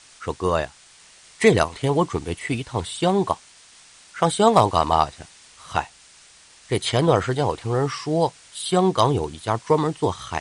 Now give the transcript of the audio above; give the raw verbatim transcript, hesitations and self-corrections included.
说哥呀，这两天我准备去一趟香港。上香港干嘛去？嗨，这前段时间我听人说香港有一家专门做海